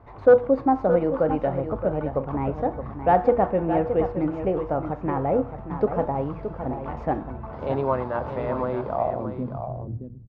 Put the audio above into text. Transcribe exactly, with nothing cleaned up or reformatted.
सोधपुछमा सहयोग गरिरहेको प्रहरीको भनाइ छ। राज्यका प्रिमियर क्रिस मिन्सले उक्त घटनालाई दुःखदायी भनेका छन्।